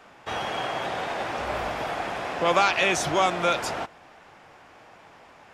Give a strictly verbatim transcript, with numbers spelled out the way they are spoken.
Well, that is one that